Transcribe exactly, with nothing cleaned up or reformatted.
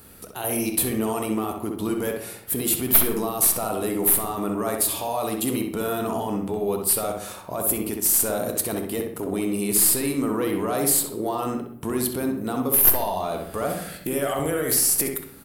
eighty-two ninety mark with Bluebet. Finished midfield last start at Eagle Farm and rates highly. Jimmy Byrne on board, so I think it's uh, it's going to get the win here. C. Marie, race one, Brisbane, number five. Brad? Yeah, I'm going to stick